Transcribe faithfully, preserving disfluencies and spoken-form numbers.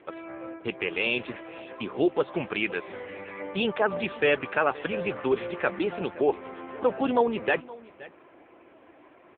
repelentes e roupas compridas. E em caso de febre, calafrios e dores de cabeça no corpo, procure uma unidade